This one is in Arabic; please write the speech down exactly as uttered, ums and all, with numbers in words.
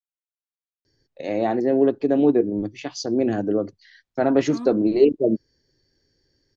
آه، يعني زي ما بقول لك كده مودرن، مفيش احسن منها دلوقتي. فانا بشوف طب اه. ليه؟